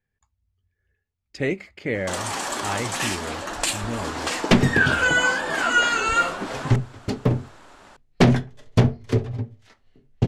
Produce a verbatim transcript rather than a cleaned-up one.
Take care, I hear no.